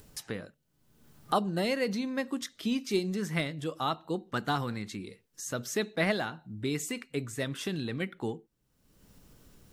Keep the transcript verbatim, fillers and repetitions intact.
Spare. अब नए regime में कुछ की चेंजेस हैं जो आपको पता होने चाहिए। सबसे पहला, बेसिक एग्जेम्पशन लिमिट को